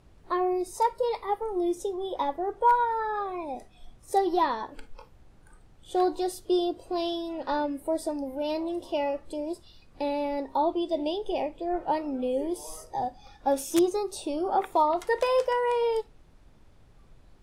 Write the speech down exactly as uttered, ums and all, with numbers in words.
our second ever Lucy we ever bought. So yeah, she'll just be playing um, for some random characters, and I'll be the main character on news uh, of season two of Fall of the Bakery.